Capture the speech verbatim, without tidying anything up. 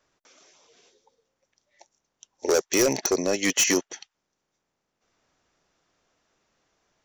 лапенко на ютьюб